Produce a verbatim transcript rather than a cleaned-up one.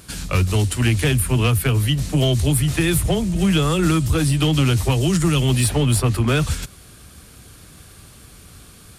Dans tous les cas, il faudra faire vite pour en profiter. Franck Brulin, le président de la Croix-Rouge de l'arrondissement de Saint-Omer,